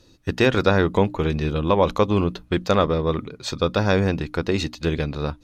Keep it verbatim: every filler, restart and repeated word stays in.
Et R-tähega konkurendid on lavalt kadunud, võib tänapäeval seda täheühendit ka teisiti tõlgendada.